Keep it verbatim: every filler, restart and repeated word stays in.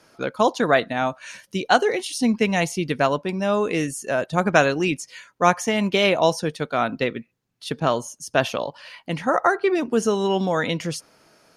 their culture right now. The other interesting thing I see developing, though, is uh, talk about elites. Roxane Gay also took on David Chappelle's special, and her argument was a little more interesting.